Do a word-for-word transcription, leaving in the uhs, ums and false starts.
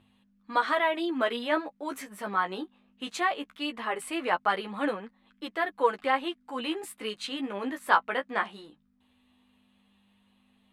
महाराणी मरियम उझ झमानी हिच्या इतकी धाडसी व्यापारी म्हणून इतर कोणत्याही कुलीन स्त्रीची नोंद सापडत नाही.